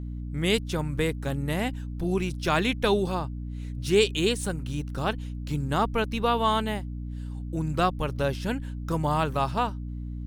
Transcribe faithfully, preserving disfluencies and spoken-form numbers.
में चंभे कन्नै पूरी चाल्ली टऊ हा जे एह् संगीतकार किन्ना प्रतिभावान ऐ। उं'दा प्रदर्शन कमाल दा हा।